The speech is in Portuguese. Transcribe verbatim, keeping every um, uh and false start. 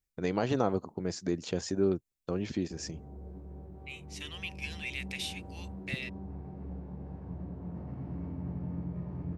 Eu nem imaginava que o começo dele tinha sido tão difícil assim. Sim, se eu não me engano, ele até chegou. é,